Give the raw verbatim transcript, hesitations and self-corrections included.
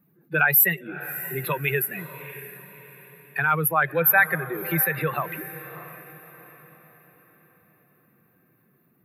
that I sent you. And he told me his name. And I was like, what's that going to do? He said, he'll help you.